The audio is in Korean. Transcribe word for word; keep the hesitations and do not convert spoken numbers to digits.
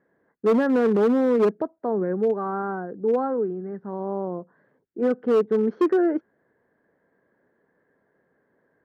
왜냐면 너무 예뻤던 외모가 노화로 인해서 이렇게 좀 시글